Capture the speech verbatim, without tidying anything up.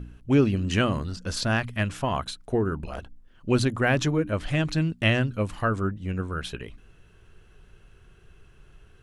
William Jones, a Sack and Fox quarterblood, was a graduate of Hampton and of Harvard University.